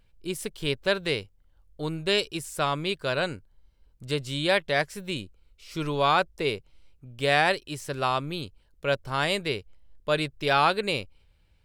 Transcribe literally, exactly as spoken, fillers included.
इस खेतर दे उं'दे इस्सामीकरण, जजिया टैक्स दी शुरुआत ते गैर-इस्लामी प्रथाएं दे परित्याग ने